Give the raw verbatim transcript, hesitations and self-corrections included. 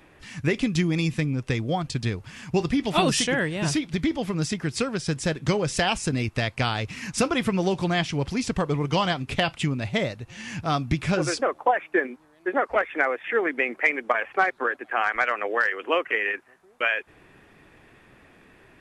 They can do anything that they want to do. Well, the people from oh, the Secret, sure, yeah. the, the people from the Secret Service had said, "Go assassinate that guy." Somebody from the local Nashua Police Department would have gone out and capped you in the head um, because. Well, there's no question. There's no question. I was surely being painted by a sniper at the time. I don't know where he was located, but